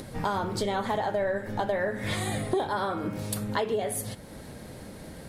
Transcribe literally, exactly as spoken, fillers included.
Um, Janelle had other other um, ideas.